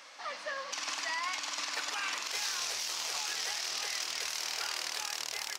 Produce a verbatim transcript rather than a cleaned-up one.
I'm so upset.